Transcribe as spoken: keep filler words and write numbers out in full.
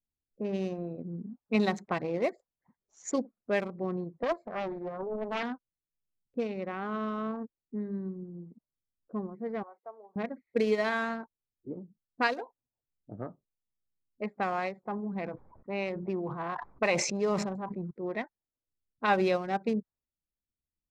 eh, en las paredes, súper bonitas. Había una que era, mm, ¿cómo se llama esta mujer? Frida mm, Kahlo. Ajá. Estaba esta mujer eh, dibujada, preciosa esa pintura. Había una pintura